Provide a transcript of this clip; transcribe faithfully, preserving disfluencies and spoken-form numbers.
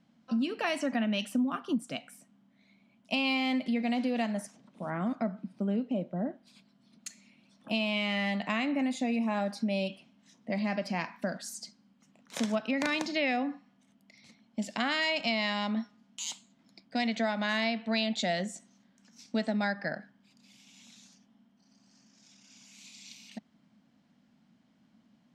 you guys are going to make some walking sticks. And you're going to do it on this brown or blue paper. And I'm going to show you how to make their habitat first. So what you're going to do is I am going to draw my branches with a marker.